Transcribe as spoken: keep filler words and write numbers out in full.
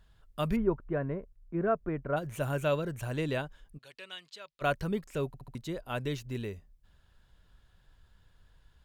अभियोक्त्याने Ierapetra जहाजावर झालेल्या घटनांच्या प्राथमिक चौकशीचे आदेश दिले.